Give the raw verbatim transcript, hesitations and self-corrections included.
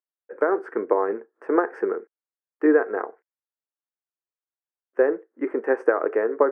Advanced Combine to maximum. Do that now. Then you can test out again by